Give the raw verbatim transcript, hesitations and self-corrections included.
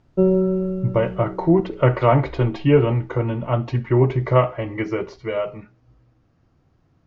Bei akut erkrankten Tieren können Antibiotika eingesetzt werden.